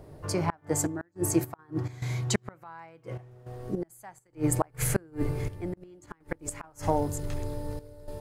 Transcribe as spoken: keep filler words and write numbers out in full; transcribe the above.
to have this emergency fund to provide necessities like food in the meantime for these households.